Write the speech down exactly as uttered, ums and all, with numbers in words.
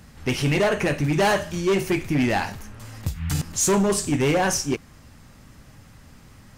de generar creatividad y efectividad. Somos ideas y